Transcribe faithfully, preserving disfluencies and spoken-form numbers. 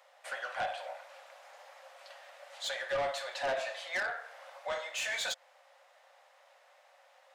for your pendulum. So you're going to attach it here. When you choose a